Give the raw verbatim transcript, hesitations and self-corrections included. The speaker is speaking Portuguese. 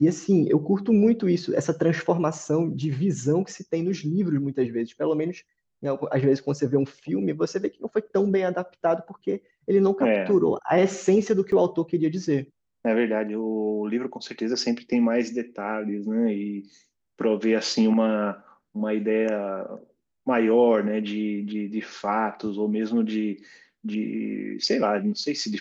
E assim, eu curto muito isso, essa transformação de visão que se tem nos livros muitas vezes. Pelo menos, às vezes, quando você vê um filme, você vê que não foi tão bem adaptado porque ele não capturou é. a essência do que o autor queria dizer. É verdade, o livro com certeza sempre tem mais detalhes, né? E provê assim uma, uma ideia maior, né? De, de, de fatos, ou mesmo de, de, sei lá, não sei se de